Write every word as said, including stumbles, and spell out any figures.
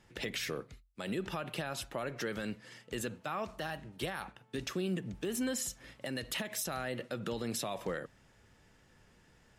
picture. My new podcast, Product Driven, is about that gap between business and the tech side of building software.